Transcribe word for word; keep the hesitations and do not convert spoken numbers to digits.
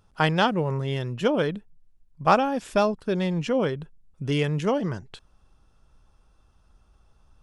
I not only enjoyed, but I felt and enjoyed the enjoyment.